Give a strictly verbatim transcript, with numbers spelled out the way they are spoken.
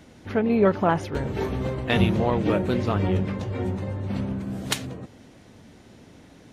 from your classroom. Any more weapons on you?